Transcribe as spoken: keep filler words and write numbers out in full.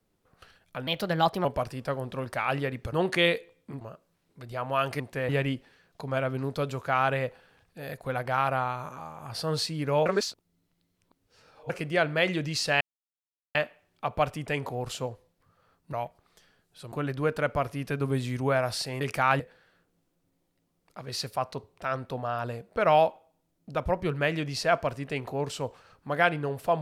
Al netto dell'ottima partita contro il Cagliari, non che, ma vediamo anche in Cagliari come era venuto a giocare eh, quella gara a San Siro, che dia il meglio di sé a partita in corso. No, sono quelle due o tre partite dove Giroud era assente, il Cagliari avesse fatto tanto male, però dà proprio il meglio di sé a partita in corso, magari non fa